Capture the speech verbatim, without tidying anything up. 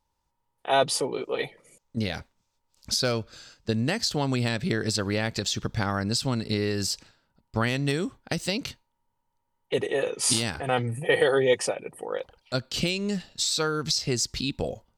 Absolutely. Yeah. So the next one we have here is a reactive superpower, and this one is brand new, I think. It is. Yeah. And I'm very excited for it. A king serves his people.